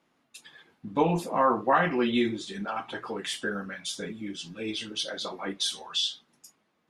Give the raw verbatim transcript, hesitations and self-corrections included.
Both are widely used in optical experiments that use lasers as a light source.